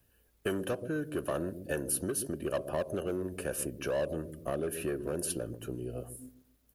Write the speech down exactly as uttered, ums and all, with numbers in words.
Im Doppel gewann Anne Smith mit ihrer Partnerin Cathy Jordan alle vier Grand-Slam-Turniere.